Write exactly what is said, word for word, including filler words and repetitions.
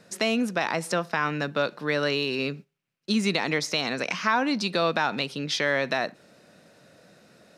things, but I still found the book really easy to understand. I was like, how did you go about making sure that